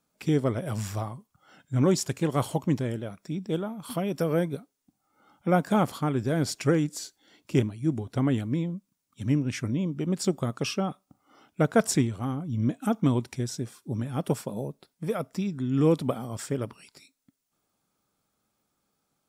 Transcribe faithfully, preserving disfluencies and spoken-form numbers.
עוקב על העבר, גם לא הסתכל רחוק מדי לעתיד, אלא חי את הרגע. הלהקה הפכה לידי הסטרייטס, כי הם היו באותם הימים, ימים ראשונים, במצוקה קשה. להקה צעירה עם מעט מאוד כסף ומעט הופעות, ועתיד לוט בערפל הבריטי.